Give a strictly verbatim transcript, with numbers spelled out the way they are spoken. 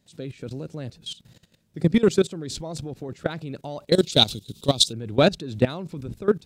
Space Shuttle Atlantis. The computer system responsible for tracking all air traffic across the Midwest is down for the third